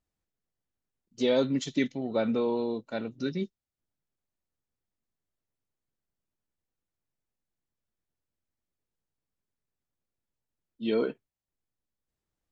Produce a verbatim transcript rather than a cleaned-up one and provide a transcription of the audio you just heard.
¿Llevas mucho tiempo jugando Call of Duty? Yo,